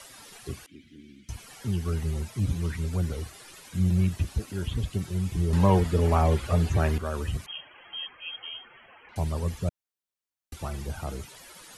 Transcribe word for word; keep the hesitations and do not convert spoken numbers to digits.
if you use any version of, any version of Windows, you need to put your system into a mode that allows unsigned drivers. On my website, find how to